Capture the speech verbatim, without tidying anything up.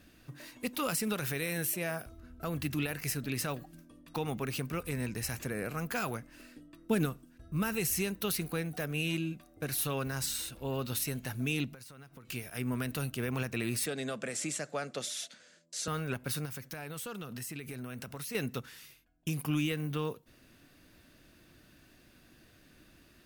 Esto haciendo referencia a un titular que se ha utilizado como, por ejemplo, en el desastre de Rancagua. Bueno, más de ciento cincuenta mil personas o doscientas mil personas, porque hay momentos en que vemos la televisión y no precisa cuántos son las personas afectadas en Osorno, decirle que el noventa por ciento, incluyendo